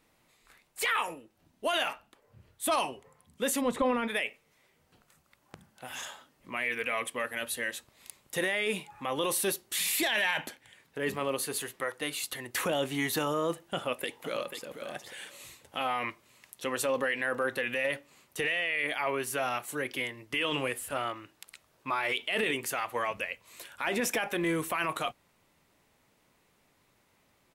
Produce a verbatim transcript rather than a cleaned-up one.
Yo! What up? So, listen what's going on today. Uh, you might hear the dogs barking upstairs. Today, my little sis... Shut up! Today's my little sister's birthday. She's turning twelve years old. Oh, thank bro, oh, thank so bro. Um, so we're celebrating her birthday today. Today, I was uh, freaking dealing with um, my editing software all day. I just got the new Final Cut